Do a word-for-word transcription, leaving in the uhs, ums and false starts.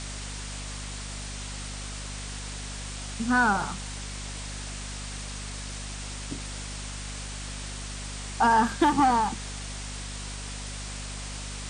हाँ। अ,